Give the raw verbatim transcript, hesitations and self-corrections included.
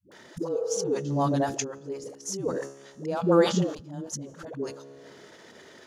flow of sewage long enough to replace the sewer, the operation becomes incredibly